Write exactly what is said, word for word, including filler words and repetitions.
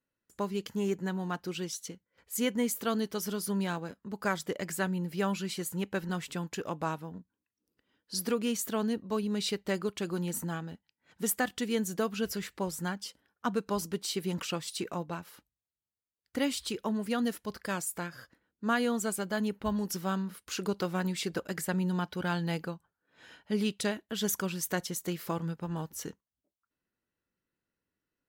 z powiek niejednemu maturzyście. Z jednej strony to zrozumiałe, bo każdy egzamin wiąże się z niepewnością czy obawą. Z drugiej strony boimy się tego, czego nie znamy. Wystarczy więc dobrze coś poznać, aby pozbyć się większości obaw. Treści omówione w podcastach mają za zadanie pomóc Wam w przygotowaniu się do egzaminu maturalnego. Liczę, że skorzystacie z tej formy pomocy.